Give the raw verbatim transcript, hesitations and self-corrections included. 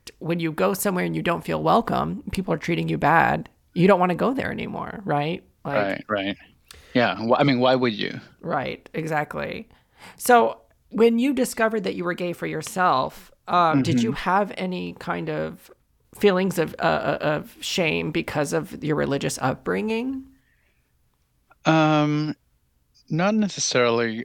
when you go somewhere and you don't feel welcome, people are treating you bad, you don't want to go there anymore, right? Like, right, right. Yeah. Well, I mean, why would you? Right, exactly. So when you discovered that you were gay for yourself, um, mm-hmm. did you have any kind of feelings of uh, of shame because of your religious upbringing? Um, not necessarily.